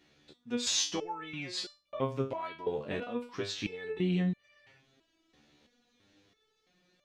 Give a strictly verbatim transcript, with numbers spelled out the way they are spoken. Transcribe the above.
the stories of the Bible and of Christianity, and